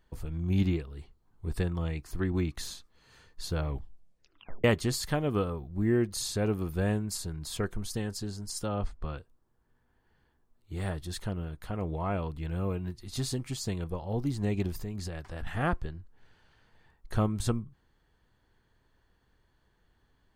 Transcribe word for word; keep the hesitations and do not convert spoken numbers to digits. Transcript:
immediately within like three weeks. So, yeah, just kind of a weird set of events and circumstances and stuff, but yeah, just kind of kind of wild, you know. And it's just interesting of all these negative things that that happen. Come some